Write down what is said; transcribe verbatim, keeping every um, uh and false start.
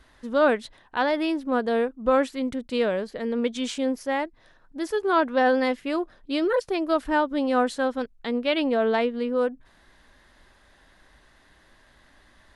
words, Aladdin's mother burst into tears, and the magician said, "This is not well, nephew. You must think of helping yourself and, and getting your livelihood."